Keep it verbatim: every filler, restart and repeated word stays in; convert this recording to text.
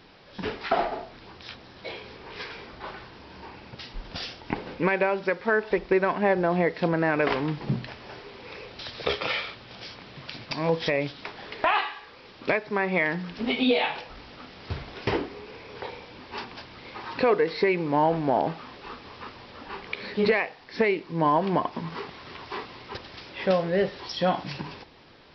My dogs are perfect. They don't have no hair coming out of them. Okay. That's my hair. Yeah. Coda, say mama. Jack, say mama. Show them this. Show them.